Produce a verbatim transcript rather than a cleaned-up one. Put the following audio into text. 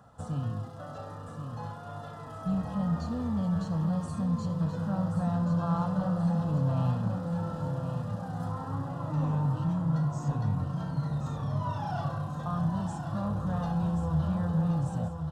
C. C. You can tune in to listen to the program Law of the Humane. The Inhuman City. On this program you will hear music.